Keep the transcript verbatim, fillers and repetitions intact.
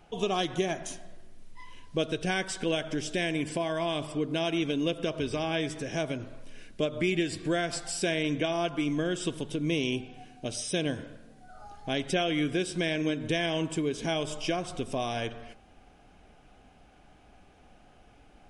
that I get." But the tax collector, standing far off, would not even lift up his eyes to heaven, but beat his breast, saying, "God, be merciful to me, a sinner." I tell you, this man went down to his house justified